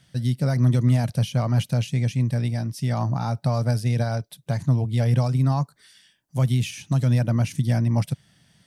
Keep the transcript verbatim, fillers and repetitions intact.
egyik legnagyobb nyertese a mesterséges intelligencia által vezérelt technológiai rallinak, vagyis nagyon érdemes figyelni most